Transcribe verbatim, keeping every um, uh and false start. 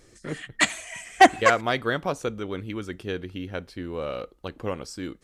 Yeah, my grandpa said that when he was a kid, he had to uh, like put on a suit